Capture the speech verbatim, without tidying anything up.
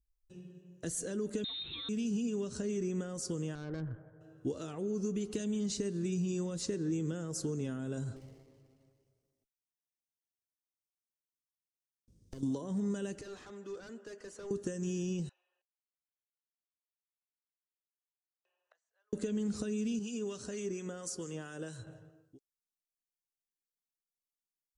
أسألك من خيره وخير ما صنع له، وأعوذ بك من شره وشر ما صنع له. اللهم لك الحمد أنت كسوتنيه. أسألك من خيره وخير ما صنع له،